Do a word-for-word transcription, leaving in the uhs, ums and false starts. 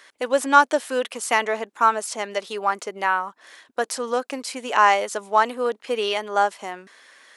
It was not the food Cassandra had promised him that he wanted now, but to look into the eyes of one who would pity and love him.